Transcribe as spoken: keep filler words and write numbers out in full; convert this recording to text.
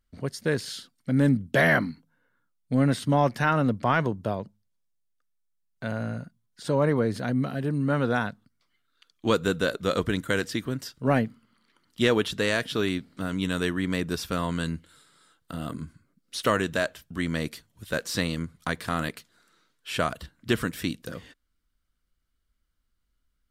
what's this? And then, bam, we're in a small town in the Bible Belt. Uh, so anyways, I, I didn't remember that. What, the, the the opening credit sequence? Right. Yeah, which they actually, um, you know, they remade this film and um, started that remake with that same iconic shot. Different feat, though.